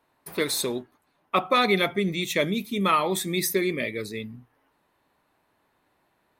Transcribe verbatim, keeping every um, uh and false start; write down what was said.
After Soap appare in appendice a Mickey Mouse Mystery Magazine.